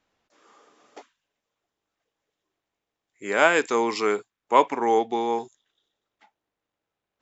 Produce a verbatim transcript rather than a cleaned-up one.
я это уже попробовал